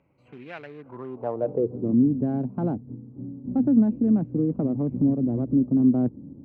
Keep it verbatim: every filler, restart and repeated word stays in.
سوریه علیه گروه دولت اسلامی در حلب. پس از نشر مشروع خبرها شما را دعوت می‌کنم به